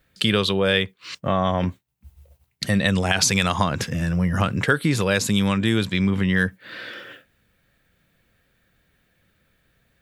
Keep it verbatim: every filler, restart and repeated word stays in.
mosquitoes away, um, and, and lasting in a hunt. And when you're hunting turkeys, the last thing you want to do is be moving your